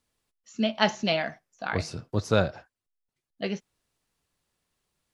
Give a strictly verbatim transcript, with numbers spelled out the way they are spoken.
Sna- a snare. Sorry. What's, the, what's that? Like a